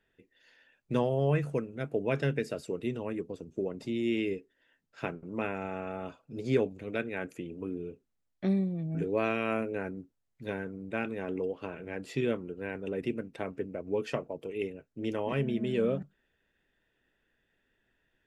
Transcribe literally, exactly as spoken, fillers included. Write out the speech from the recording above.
น้อยคนนะผมว่าจะเป็นสัดส่วนที่น้อยอยู่พอสมควรที่หันมานิยมทางด้านงานฝีมืออืหรือมว่างานงานด้านงานโลหะงานเชื่อมหรืองานอะไรที่มันทำเป็นแบบเวิร์กช็อปของตัวเองอะมีน้ออืยมีไม่เยอะม